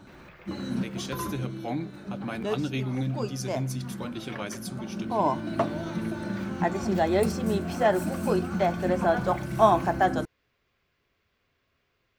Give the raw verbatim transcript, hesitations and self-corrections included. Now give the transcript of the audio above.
Der geschätzte Herr Pronk hat meinen Anregungen in dieser Hinsicht freundlicherweise zugestimmt. 어. 아저씨가 열심히 피자를 굽고 있대. 그래서 좀 어, 갖다 줬